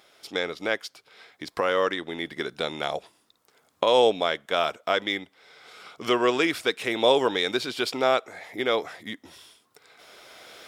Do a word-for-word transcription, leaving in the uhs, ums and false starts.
This man is next. He's priority. We need to get it done now. Oh, my God. I mean, the relief that came over me, and this is just not, you know, you,